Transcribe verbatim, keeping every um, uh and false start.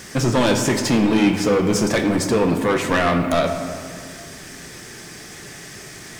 This is only a sixteen league, so this is technically still in the first round. Uh,